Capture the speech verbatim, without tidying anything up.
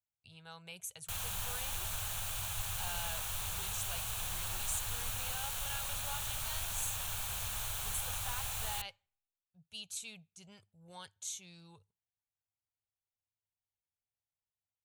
emo makes as whimpering, uh, which, like, really screwed me up when I was watching this. It's the fact that B two didn't want to